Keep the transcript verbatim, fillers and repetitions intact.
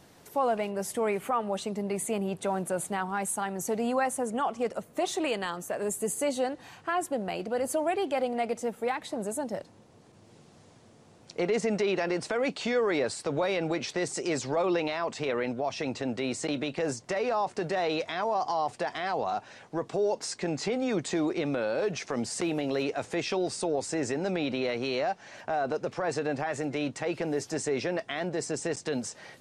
Following the story from Washington, D C, and he joins us now. Hi, Simon. So the U S has not yet officially announced that this decision has been made, but it's already getting negative reactions, isn't it? It is indeed, and it's very curious the way in which this is rolling out here in Washington, D C, because day after day, hour after hour, reports continue to emerge from seemingly official sources in the media here uh, that the president has indeed taken this decision and this assistance